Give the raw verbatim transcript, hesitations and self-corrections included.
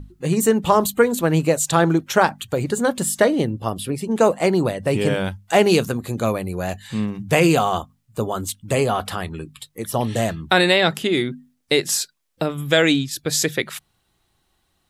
he's in Palm Springs when he gets time loop trapped, but he doesn't have to stay in Palm Springs. He can go anywhere. They yeah. can, any of them can go anywhere. Mm. They are the ones, they are time looped. It's on them. And in A R Q, it's a very specific